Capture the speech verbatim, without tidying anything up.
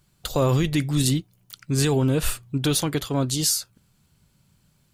trois rue des Gouzis, zéro neuf, deux cent quatre-vingt-dix